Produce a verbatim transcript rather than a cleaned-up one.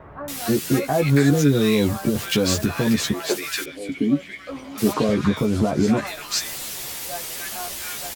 It, it adds a layer of just uh, dishonesty to the food because, because it's like you're not